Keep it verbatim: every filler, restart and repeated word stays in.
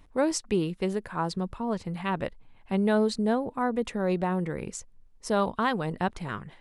Roast beef is a cosmopolitan habit and knows no arbitrary boundaries. So I went uptown